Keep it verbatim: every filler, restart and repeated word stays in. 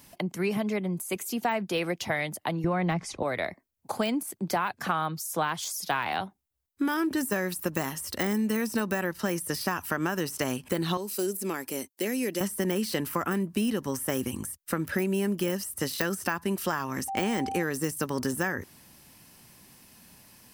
and three sixty-five day returns on your next order. Quince.com slash style. Mom deserves the best, and there's no better place to shop for Mother's Day than Whole Foods Market. They're your destination for unbeatable savings, from premium gifts to show-stopping flowers and irresistible dessert.